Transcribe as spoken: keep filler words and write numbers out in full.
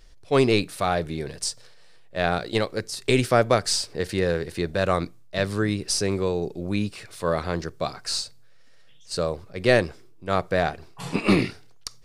zero point eight five units. Uh, you know, it's eighty-five bucks if you if you bet on every single week for a hundred bucks. So again, not bad.